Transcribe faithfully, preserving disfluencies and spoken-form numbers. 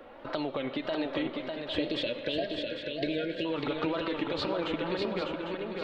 temukan kita nanti kita suatu saat kelak dengan keluarga-keluarga kita semua yang sudah meninggal.